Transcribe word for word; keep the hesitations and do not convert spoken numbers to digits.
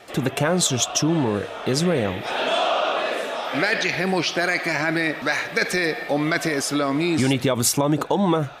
to the cancer's tumor, Israel. Unity of Islamic Ummah